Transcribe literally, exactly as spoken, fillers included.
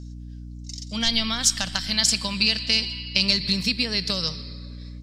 Un año más, Cartagena se convierte en el principio de todo,